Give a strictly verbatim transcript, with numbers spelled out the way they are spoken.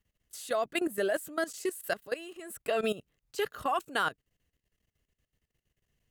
Shopping ضلعس منٛز چھ صفٲیی ہنٛز کمی چھےٚ خوفناک۔